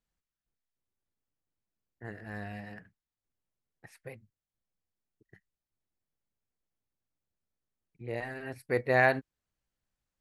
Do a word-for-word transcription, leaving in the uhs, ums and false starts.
Heeh. Sepeda, ya sepedaan